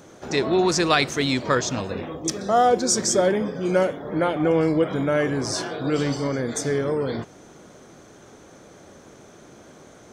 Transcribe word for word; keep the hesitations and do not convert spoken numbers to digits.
What was it like for you personally? Uh, just exciting. You're not not knowing what the night is really going to entail, and